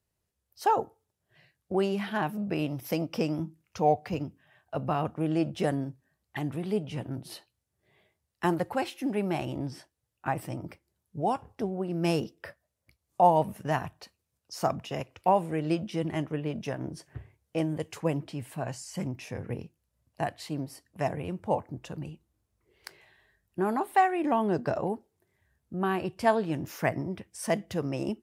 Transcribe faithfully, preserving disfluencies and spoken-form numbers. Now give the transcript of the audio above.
So, we have been thinking, talking about religion and religions. And the question remains, I think, what do we make of that subject, of religion and religions in the twenty-first century? That seems very important to me. Now, not very long ago, my Italian friend said to me,